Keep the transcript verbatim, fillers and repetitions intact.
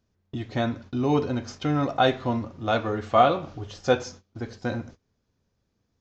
you can load an external icon library file which sets the extent